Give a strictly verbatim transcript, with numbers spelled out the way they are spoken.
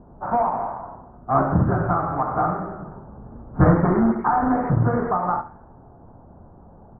fort en mille neuf cent soixante, c'est un pays annexé par la